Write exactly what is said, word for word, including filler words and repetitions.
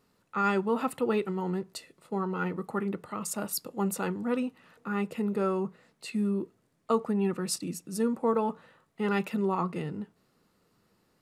I will have to wait a moment for my recording to process, but once I'm ready, I can go to Oakland University's Zoom portal and I can log in.